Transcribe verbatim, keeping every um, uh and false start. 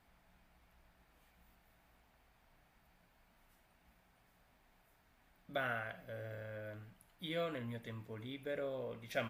Ma eh, io nel mio tempo libero, diciamo,